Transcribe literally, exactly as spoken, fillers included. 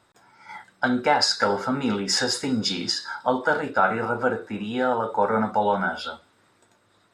En cas que la família s'extingís, el territori revertiria a la corona polonesa.